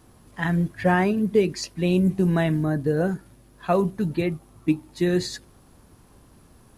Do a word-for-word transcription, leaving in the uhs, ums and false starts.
I'm trying to explain to my mother how to get pictures